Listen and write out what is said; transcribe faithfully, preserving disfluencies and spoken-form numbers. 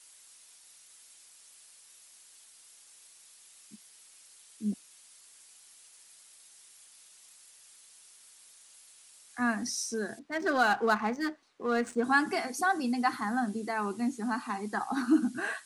嗯。嗯，是，但是我我还是我喜欢更相比那个寒冷地带，我更喜欢海岛。